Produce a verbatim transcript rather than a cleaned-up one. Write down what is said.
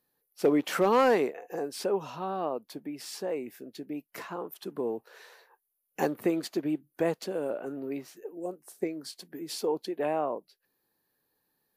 So we try and so hard to be safe and to be comfortable and things to be better, and we want things to be sorted out.